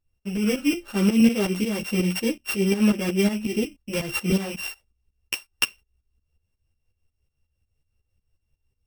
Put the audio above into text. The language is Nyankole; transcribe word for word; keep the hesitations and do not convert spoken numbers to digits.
ebireri hamwe n'erangi ya kinekye kiine amababi abiri ga kinyaatsi.